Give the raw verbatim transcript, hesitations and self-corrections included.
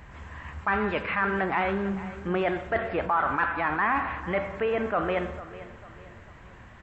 bánh giờ khăn nâng anh miền bích chỉ bỏ mặt dạng ná nếp phiên của miền